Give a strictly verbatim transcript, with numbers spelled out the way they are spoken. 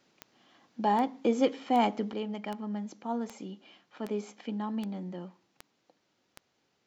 But is it fair to blame the government's policy for this phenomenon though?